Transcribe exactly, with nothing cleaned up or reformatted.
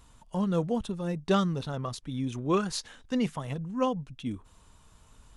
Honour, what have I done that I must be used worse than if I had robbed you?"